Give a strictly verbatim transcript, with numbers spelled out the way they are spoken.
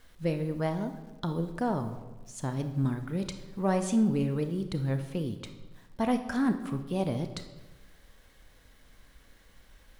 Very well, I will go, sighed Margaret, rising wearily to her feet. But I can't forget it.